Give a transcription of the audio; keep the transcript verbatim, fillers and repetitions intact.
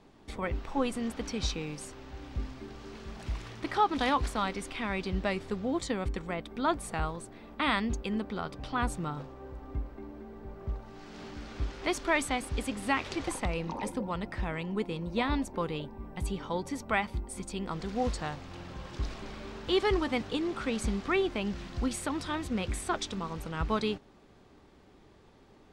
before it poisons the tissues. The carbon dioxide is carried in both the water of the red blood cells and in the blood plasma. This process is exactly the same as the one occurring within Jan's body as he holds his breath sitting underwater. Even with an increase in breathing, we sometimes make such demands on our body